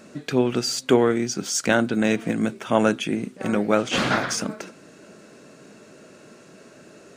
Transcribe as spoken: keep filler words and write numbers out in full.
He told us stories of Scandinavian mythology in a Welsh accent.